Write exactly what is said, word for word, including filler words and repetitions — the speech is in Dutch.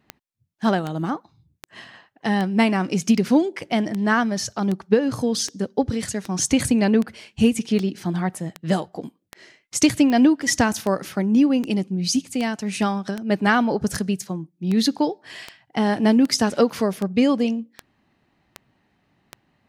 Hallo allemaal. Uh, mijn naam is Diede Vonk en namens Anouk Beugels, de oprichter van Stichting Nanook, heet ik jullie van harte welkom. Stichting Nanook staat voor vernieuwing in het muziektheatergenre, met name op het gebied van musical. Uh, Nanook staat ook voor verbeelding,